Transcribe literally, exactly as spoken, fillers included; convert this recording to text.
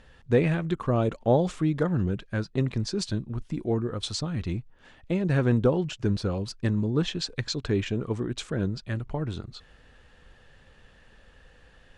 They have decried all free government as inconsistent with the order of society, and have indulged themselves in malicious exultation over its friends and partisans.